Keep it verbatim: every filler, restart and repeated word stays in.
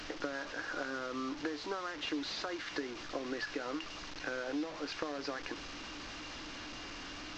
but um, there's no actual safety on this gun, uh, not as far as I can